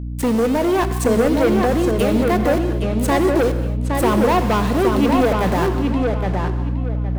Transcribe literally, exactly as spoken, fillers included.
cinema ᱨᱮᱭᱟᱜ ᱥᱮᱨᱮᱧ rendering ᱮᱢ ᱠᱟᱛᱮ ᱥᱟᱹᱨᱤᱜᱮ ᱪᱟᱢᱲᱟ ᱵᱟᱦᱨᱮ ᱜᱤᱰᱤ ᱟᱠᱟᱫᱟ